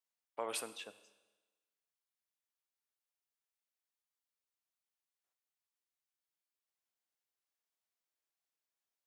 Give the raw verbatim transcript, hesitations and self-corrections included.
Para bastante gente.